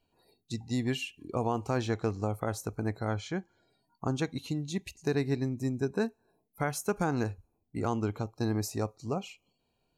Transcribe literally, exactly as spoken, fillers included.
ciddi bir avantaj yakaladılar Verstappen'e karşı. Ancak ikinci pitlere gelindiğinde de Verstappen'le bir undercut denemesi yaptılar.